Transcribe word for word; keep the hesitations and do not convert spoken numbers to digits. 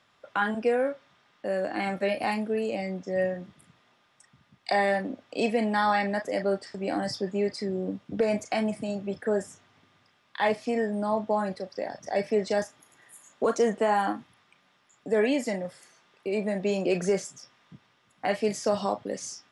anger. Uh, I am very angry, and uh, um, even now I'm not able to be honest with you to paint anything because I feel no point of that. I feel just what is the the reason of even being exist. I feel so hopeless.